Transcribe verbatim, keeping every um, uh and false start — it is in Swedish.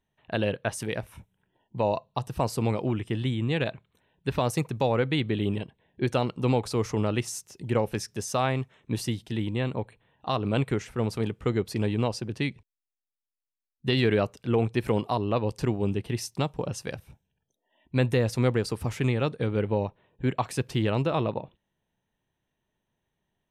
eller S V F, var att det fanns så många olika linjer där. Det fanns inte bara bibellinjen, utan de har också journalist, grafisk design, musiklinjen och allmän kurs för de som ville plugga upp sina gymnasiebetyg. Det gör ju att långt ifrån alla var troende kristna på S V F. Men det som jag blev så fascinerad över var hur accepterande alla var.